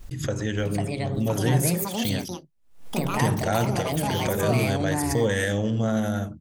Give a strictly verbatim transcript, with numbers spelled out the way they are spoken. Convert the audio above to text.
que fazia já fazia já algumas vezes, vezes, tinha tinha tentado, tentado, tava preparando, né? Mas, pô, é uma